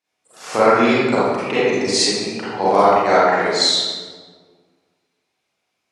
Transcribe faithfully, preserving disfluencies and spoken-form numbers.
Furley competed in the Sydney to Hobart Yard Race.